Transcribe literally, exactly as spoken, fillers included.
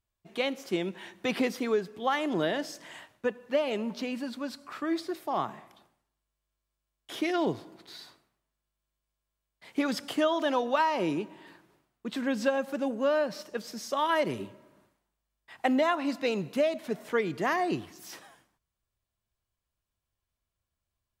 against him because he was blameless, but then Jesus was crucified, killed. He was killed in a way which was reserved for the worst of society. And now he's been dead for three days.